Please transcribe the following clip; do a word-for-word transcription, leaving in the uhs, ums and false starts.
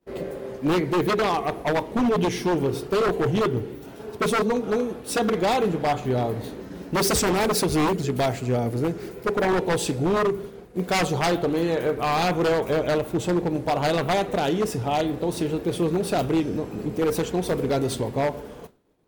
devido ao acúmulo de chuvas tem ocorrido, as pessoas não, não se abrigarem debaixo de árvores, não estacionarem seus veículos debaixo de árvores, né? Procurar um local seguro. Em caso de raio também, a árvore ela funciona como um para-raio, ela vai atrair esse raio, então, ou seja, as pessoas não se abrigam, interessante não se abrigar desse local.